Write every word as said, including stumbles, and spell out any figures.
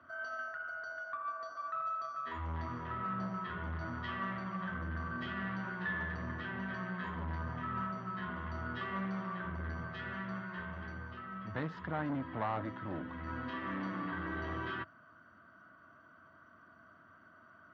Beskrajni plavi krug.